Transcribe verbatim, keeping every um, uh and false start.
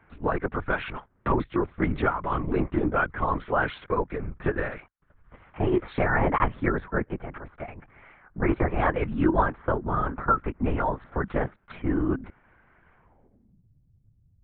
like a professional. Post your free job on linkedin.com slash spoken today. Hey, it's Sharon, and here's where it gets interesting. Raise your hand if you want salon perfect nails for just two